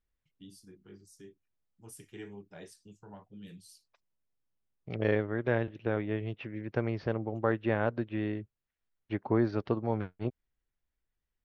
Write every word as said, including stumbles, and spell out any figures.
difícil depois você, você querer voltar e se conformar com menos. É verdade, Léo. E a gente vive também sendo bombardeado de, de coisas a todo momento.